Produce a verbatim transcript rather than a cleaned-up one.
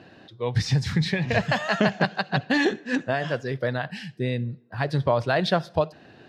sogar ein bisschen zu schön. Nein, tatsächlich bei den Heizungsbau aus Leidenschaftspod